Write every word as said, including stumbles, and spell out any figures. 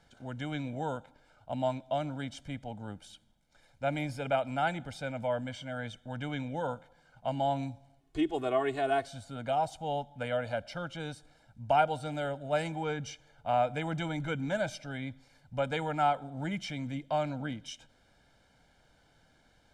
we're doing work among unreached people groups. That means that about ninety percent of our missionaries were doing work among people that already had access to the gospel. They already had churches, Bibles in their language. Uh, they were doing good ministry, but they were not reaching the unreached.